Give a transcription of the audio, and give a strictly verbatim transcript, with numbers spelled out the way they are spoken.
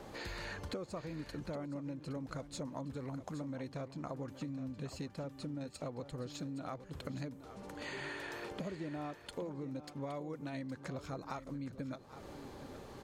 توصخين تلتاوين وننتلوم كابتسم عمزلهم كل مريتاتن أبورجين دسيتات مصابو ترسن أبلطن هب تحرزينا طوب مطباو ناي مكلخال عقمي بمع